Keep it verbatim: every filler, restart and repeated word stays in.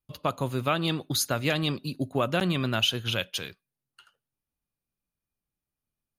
odpakowywaniem, ustawianiem i układaniem naszych rzeczy.